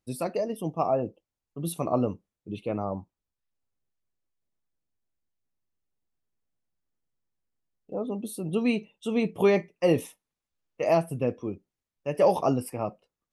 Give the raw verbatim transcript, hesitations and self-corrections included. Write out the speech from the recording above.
Also ich sag ehrlich, so ein paar alt. Du bist von allem, würde ich gerne haben. Ja, so ein bisschen. So wie, so wie Projekt elf, der erste Deadpool. Der hat ja auch alles gehabt.